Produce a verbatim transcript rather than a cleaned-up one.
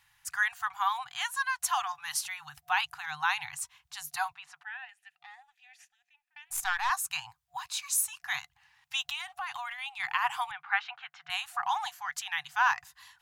Screen from home isn't a total mystery with bite clear aligners. Just don't be surprised if all of your sleuthing friends start asking, what's your secret? Begin by ordering your at-home impression kit today for only fourteen ninety-five.